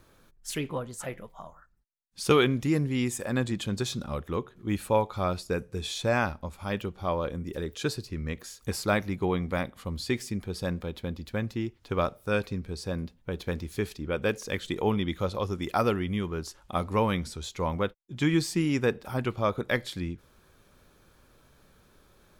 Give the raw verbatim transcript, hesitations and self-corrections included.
three-quarters hydropower. So in D N V's Energy Transition Outlook, we forecast that the share of hydropower in the electricity mix is slightly going back from sixteen percent by twenty twenty to about thirteen percent by twenty fifty. But that's actually only because also the other renewables are growing so strong. But do you see that hydropower could actually